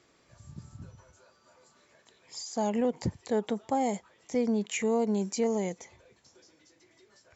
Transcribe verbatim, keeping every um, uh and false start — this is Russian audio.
салют ты тупая ты ничего не делает